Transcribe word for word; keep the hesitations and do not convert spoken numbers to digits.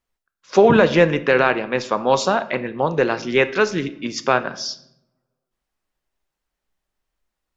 Fou la gent literària més famosa en el món de les lletres hispanes.